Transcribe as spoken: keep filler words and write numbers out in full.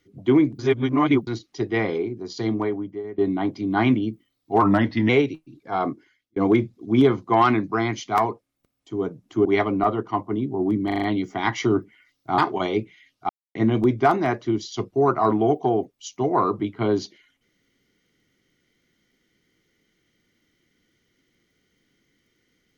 doing business today the same way we did in nineteen ninety or nineteen eighty. Um, you know, we we have gone and branched out to a to a, we have another company where we manufacture uh, that way, uh, and we've done that to support our local store because.